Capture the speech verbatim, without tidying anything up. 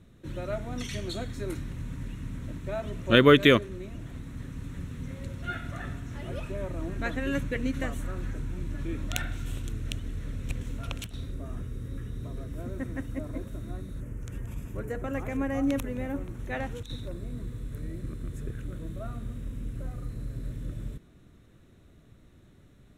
Estará bueno que me saques el, el carro. Ahí voy, tío. Bájale las pernitas. Sí. Voltea para la cámara, Enya, primero. Cara.